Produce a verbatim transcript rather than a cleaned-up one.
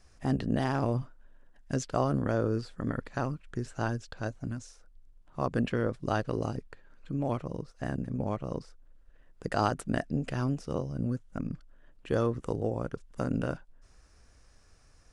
And now, as dawn rose from her couch beside Tithonus, harbinger of light alike to mortals and immortals, the gods met in council, and with them Jove, the lord of thunder.